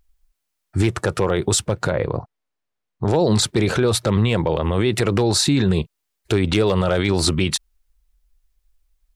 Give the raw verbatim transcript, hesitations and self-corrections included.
вид которой успокаивал. Волн с перехлёстом не было, но ветер дул сильный, то и дело норовил сбить